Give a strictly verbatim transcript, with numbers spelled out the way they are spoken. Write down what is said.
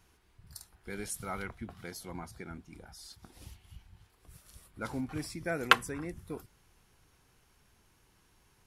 per estrarre al più presto la maschera antigas. La complessità dello zainetto